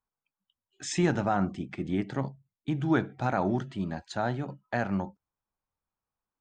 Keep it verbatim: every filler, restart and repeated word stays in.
Sia davanti che dietro, i due paraurti in acciaio erano